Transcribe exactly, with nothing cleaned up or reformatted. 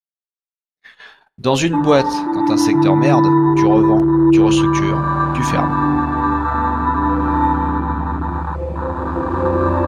Dans une boîte, quand un secteur merde, tu revends, tu restructures, tu fermes.